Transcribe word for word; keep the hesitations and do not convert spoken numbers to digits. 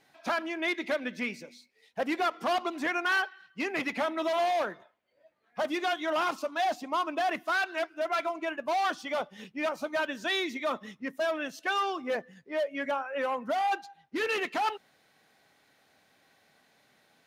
Time you need to come to Jesus. Have you got problems here tonight? You need to come to the Lord. Have you got your life's a mess? Your mom and daddy fighting. Everybody going to get a divorce. You got you got some kind of disease. You got you failing in school. You you, you got you're on drugs. You need to come.